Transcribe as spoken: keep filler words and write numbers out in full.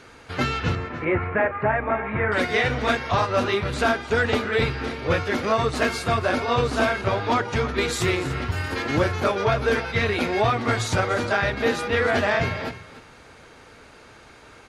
It's that time of year again when all the leaves start turning green. Winter clothes and snow that blows are no more to be seen. With the weather getting warmer, summertime is near at hand.